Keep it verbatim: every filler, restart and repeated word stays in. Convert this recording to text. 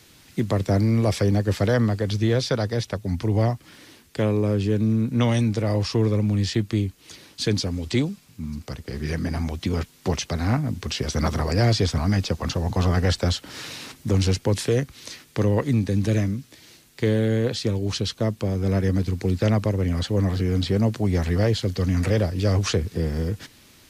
I, per tant, la feina que farem aquests dies serà aquesta, comprovar que la gent no entra o surt del municipi sense motiu, perquè, evidentment, amb motiu es pots parar, potser has d'anar a treballar, si has d'anar al metge, qualsevol cosa d'aquestes, doncs es pot fer, però intentarem que si algú s'escapa de l'àrea metropolitana per venir a la segona residència no pugui arribar i se'l torni enrere. Ja ho sé, eh,